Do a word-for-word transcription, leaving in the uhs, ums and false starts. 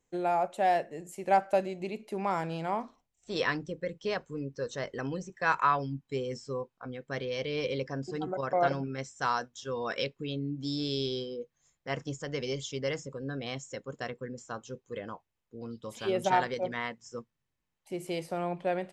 La- cioè, si tratta di diritti umani, no? Sì, anche perché appunto, cioè, la musica ha un peso, a mio parere, e le canzoni Sono portano un d'accordo. messaggio e quindi l'artista deve decidere, secondo me, se portare quel messaggio oppure no. Punto, cioè Sì, non c'è la via di esatto. mezzo. Sì, sì, sono completamente